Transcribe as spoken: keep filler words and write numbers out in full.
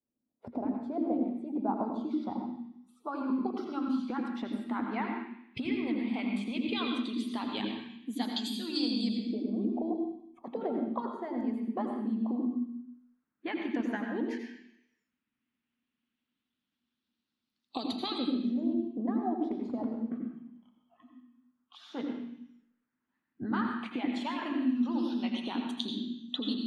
W trakcie lekcji dba o ciszę. Swoim uczniom świat przedstawia, pilnym chętnie piątki wstawia. Zapisuje je w dzienniku, w którym ocen jest bez liku. Jaki to zawód? Odpowiedź brzmi nauczyciel. trzy. Ma w kwiaciarni różne kwiatki.